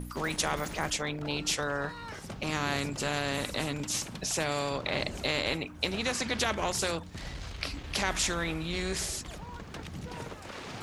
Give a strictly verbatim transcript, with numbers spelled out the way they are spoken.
great job of capturing nature, and uh, and so and and he does a good job also c- capturing youth